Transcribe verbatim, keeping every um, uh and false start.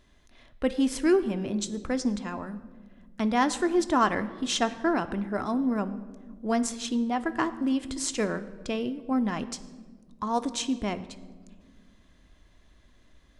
But he threw him into the prison tower. And as for his daughter, he shut her up in her own room, whence she never got leave to stir, day or night, all that she begged.